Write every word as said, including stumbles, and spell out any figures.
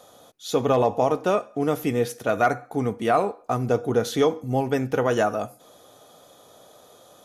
Sobre la porta una finestra d'arc conopial amb decoració molt ben treballada.